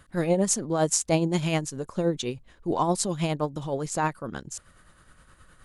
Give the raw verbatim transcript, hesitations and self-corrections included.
Her innocent blood stained the hands of the clergy, who also handled the holy sacraments.